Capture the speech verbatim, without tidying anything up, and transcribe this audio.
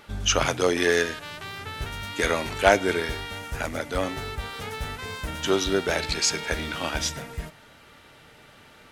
شهدای گرانقدر همدان جزو برجسته ترین ها هستند.